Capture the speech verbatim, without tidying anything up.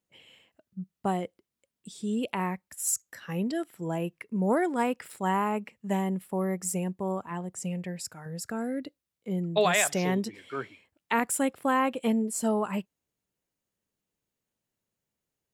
but he acts kind of like more like Flag than, for example, Alexander Skarsgård in Oh, The I Stand absolutely agree. acts like Flag. And so I